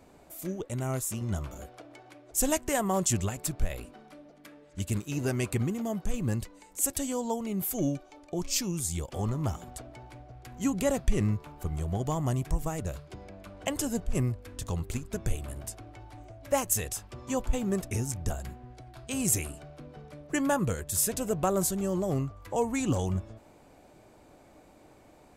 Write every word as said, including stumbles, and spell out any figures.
full N R C number. Select the amount you'd like to pay. You can either make a minimum payment, settle your loan in full, or choose your own amount. You'll get a PIN from your mobile money provider. Enter the PIN to complete the payment. That's it, your payment is done. Easy. Remember to settle the balance on your loan or reloan